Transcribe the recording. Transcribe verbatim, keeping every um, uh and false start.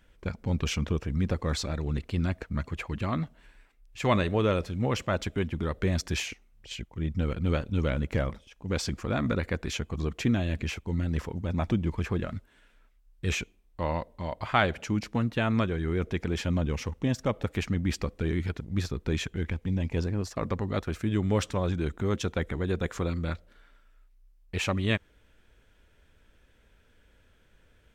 Tehát pontosan tudod, hogy mit akarsz árulni kinek, meg hogy hogyan. És van egy modellet, hogy most már csak öntjük rá a pénzt, és, és akkor így növel, növel, növelni kell. És akkor veszünk fel embereket, és akkor azok csinálják, és akkor menni fog, mert már tudjuk, hogy hogyan. És a, a, a hype csúcspontján nagyon jó értékelésen nagyon sok pénzt kaptak, és még biztatta őket, biztatta is őket mindenki ezeket a startupokat, hogy figyelj, most van az idő, költsetek, vegyetek fel embert. És ami ilyen